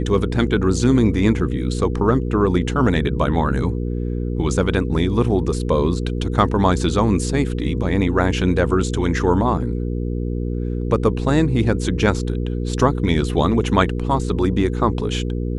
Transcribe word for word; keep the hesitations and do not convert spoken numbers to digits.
to have attempted resuming the interview so peremptorily terminated by Morneau, who was evidently little disposed to compromise his own safety by any rash endeavors to ensure mine. But the plan he had suggested struck me as one which might possibly be accomplished,